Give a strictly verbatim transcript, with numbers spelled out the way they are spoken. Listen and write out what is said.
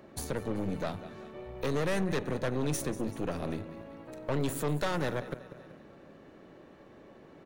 nostra comunità e le rende protagoniste culturali. Ogni fontana è rappresentata